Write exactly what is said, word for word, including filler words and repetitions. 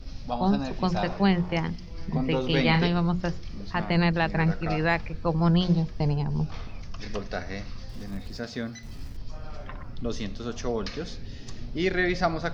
Vamos a con su analizar consecuencia con de que ya no doscientos veinte. íbamos a, Vamos a a tener la mirar acá tranquilidad que como niños teníamos. el voltaje de energización, doscientos ocho voltios, y revisamos acá